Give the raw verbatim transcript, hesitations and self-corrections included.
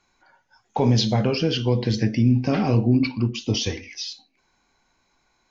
Com esvaroses gotes de tinta alguns grups d'ocells.